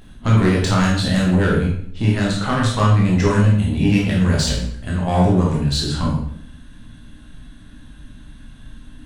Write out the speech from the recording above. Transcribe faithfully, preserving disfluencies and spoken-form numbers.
Hungry at times and weary, he has corresponding enjoyment in eating and resting, and all the wilderness is home.